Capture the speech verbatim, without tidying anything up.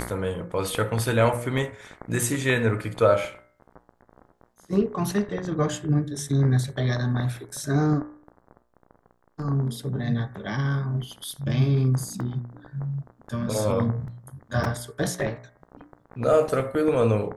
também. Eu posso te aconselhar um filme desse gênero. O que que tu acha? Sim, com certeza, eu gosto muito, assim, nessa pegada mais ficção, sobrenatural, suspense. Então, assim, Ah, tá super certo. não, tranquilo, mano.